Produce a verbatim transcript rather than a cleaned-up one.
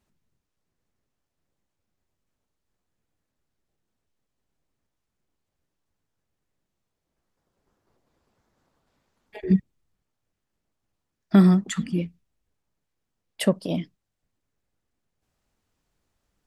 Hı hı, çok iyi. Çok iyi.